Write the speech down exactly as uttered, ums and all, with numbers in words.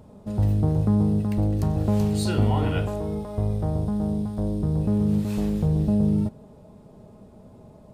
Sitting long enough.